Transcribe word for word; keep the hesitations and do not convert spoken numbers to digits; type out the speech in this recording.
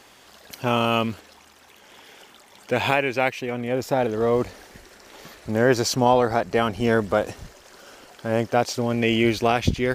Um, the hut is actually on the other side of the road, and there is a smaller hut down here, but I think that's the one they used last year.